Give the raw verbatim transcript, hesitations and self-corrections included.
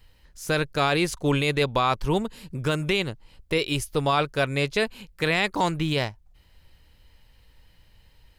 सरकारी स्कूलें दे बाथरूम गंदे न ते इस्तेमाल करने च क्रैंह्क औंदी ऐ।